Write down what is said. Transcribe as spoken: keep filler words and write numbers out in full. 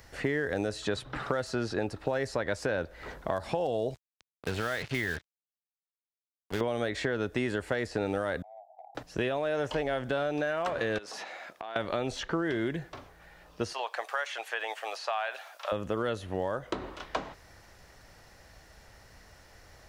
here, and this just presses into place. Like I said, our hole is right here. We want to make sure that these are facing in the right. So the only other thing I've done now is I've unscrewed this little compression fitting from the side of the reservoir.